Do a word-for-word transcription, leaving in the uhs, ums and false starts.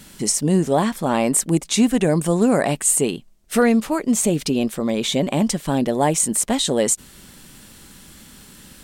to smooth laugh lines with Juvederm Volure X C. For important safety information and to find a licensed specialist,